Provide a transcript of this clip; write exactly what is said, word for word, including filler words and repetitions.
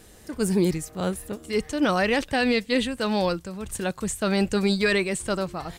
Tu cosa mi hai risposto? Ti ho detto no, in realtà mi è piaciuto molto, forse l'accostamento migliore che è stato fatto.